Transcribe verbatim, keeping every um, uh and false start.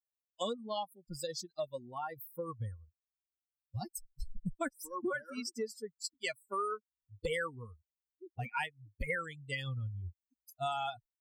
unlawful possession of a live fur bearer. What? North, fur Northeast bearer? District, yeah, fur bearer. Like I'm bearing down on you. Uh,